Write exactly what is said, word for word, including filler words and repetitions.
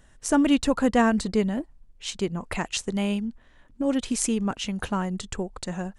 Somebody took her down to dinner. She did not catch the name, nor did he seem much inclined to talk to her.